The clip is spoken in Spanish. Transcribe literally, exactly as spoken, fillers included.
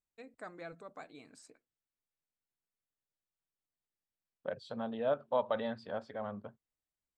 cambiar tu apariencia. Personalidad o apariencia, básicamente.